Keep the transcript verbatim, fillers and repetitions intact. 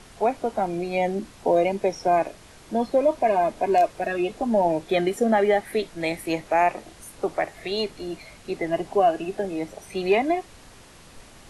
puesto también poder empezar, no solo para, para, para vivir como quien dice una vida fitness y estar super fit y, y tener cuadritos y eso. Si vienes